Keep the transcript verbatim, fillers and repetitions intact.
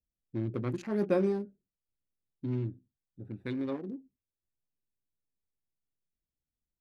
مم. طب مفيش حاجة تانية؟ مم. ده في الفيلم ده برضه؟